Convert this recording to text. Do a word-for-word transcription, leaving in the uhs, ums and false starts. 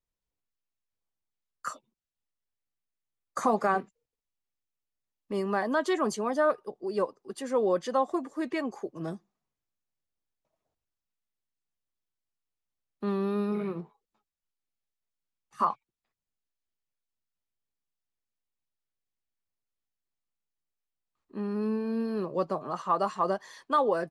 靠靠干。明白，那这种情况下，我有就是我知道会不会变苦呢？嗯，好，嗯，我懂了。好的，好的，那我